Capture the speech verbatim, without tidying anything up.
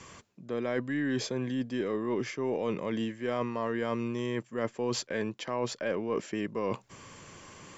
the library recently did a roadshow on Olivia Mariamne Raffles and Charles Edward Faber